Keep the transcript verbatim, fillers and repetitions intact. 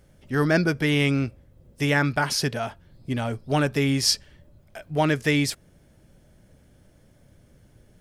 You remember being the ambassador, you know, one of these, one of these